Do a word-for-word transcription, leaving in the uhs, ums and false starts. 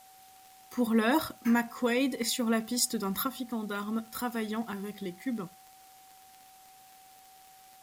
Pour l'heure, McQuaid est sur la piste d'un trafiquant d'armes travaillant avec les Cubains.